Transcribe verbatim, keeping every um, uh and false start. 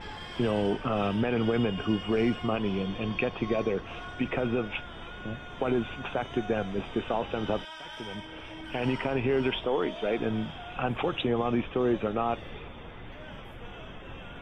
you know, uh, men and women who've raised money and, and get together because of what has affected them. This, this all stems up affected them. And you kind of hear their stories, right? And unfortunately, a lot of these stories are not